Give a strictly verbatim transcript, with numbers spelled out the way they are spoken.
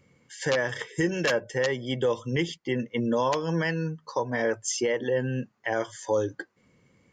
verhinderte jedoch nicht den enormen kommerziellen Erfolg.